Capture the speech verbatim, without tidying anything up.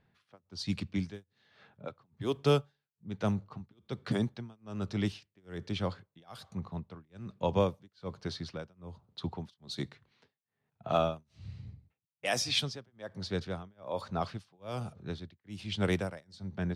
Fantasiegebilde äh, Computer. Mit einem Computer könnte man dann natürlich theoretisch auch Yachten kontrollieren, aber wie gesagt, das ist leider noch Zukunftsmusik. Äh, ja, es ist schon sehr bemerkenswert. Wir haben ja auch nach wie vor, also die griechischen Reedereien sind meines